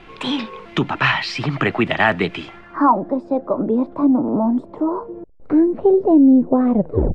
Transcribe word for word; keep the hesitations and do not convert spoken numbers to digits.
Till. Tu papá siempre cuidará de ti. Aunque se convierta en un monstruo, ángel de mi guarda.